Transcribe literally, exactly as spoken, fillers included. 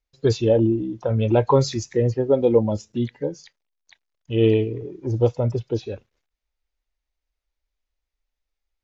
especial y también la consistencia cuando lo masticas eh, es bastante especial.